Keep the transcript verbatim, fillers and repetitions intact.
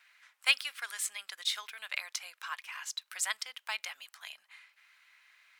Thank you for listening to the Children of Airte podcast, presented by Demiplane.